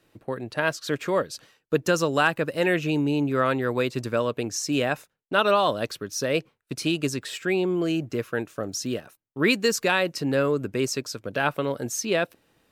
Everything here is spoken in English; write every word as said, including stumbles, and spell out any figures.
important tasks or chores. But does a lack of energy mean you're on your way to developing C F? Not at all, experts say. Fatigue is extremely different from C F. Read this guide to know the basics of modafinil and C F